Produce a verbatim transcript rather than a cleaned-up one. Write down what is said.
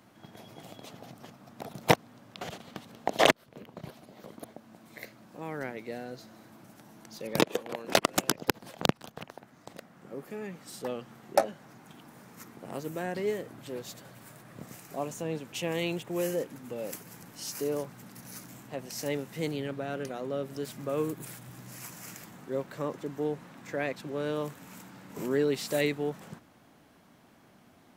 Alright guys, so I got the orange back. Okay, so yeah, that was about it. Just a lot of things have changed with it, but still have the same opinion about it. I love this boat. Real comfortable, tracks well, really stable.